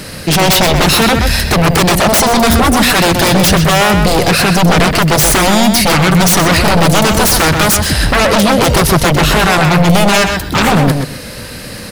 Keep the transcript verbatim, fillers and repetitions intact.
جيش البحر. تمكنت أقصى الأخبار حركة شباب بأحد مراكب الصيد في عرض سواحل مدينة الصاقص وإجلاء كافة البحارة العاملين عام